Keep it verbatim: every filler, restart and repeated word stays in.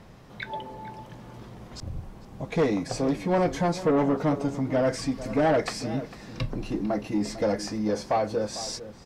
Okay, so if you want to transfer over content from Galaxy to Galaxy, in my case Galaxy S five, S